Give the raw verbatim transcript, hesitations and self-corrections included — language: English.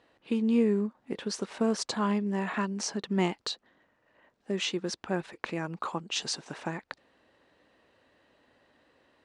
He knew it was the first time their hands had met, though she was perfectly unconscious of the fact.